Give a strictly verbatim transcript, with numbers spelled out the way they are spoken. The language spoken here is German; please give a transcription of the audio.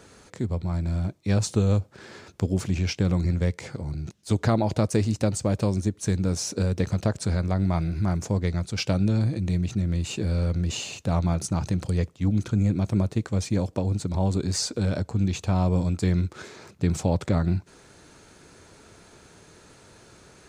über meine erste berufliche Stellung hinweg. Und so kam auch tatsächlich dann zweitausendsiebzehn das, äh, der Kontakt zu Herrn Langmann, meinem Vorgänger, zustande, indem ich nämlich äh, mich damals nach dem Projekt Jugendtrainiert Mathematik, was hier auch bei uns im Hause ist, äh, erkundigt habe und dem, dem Fortgang.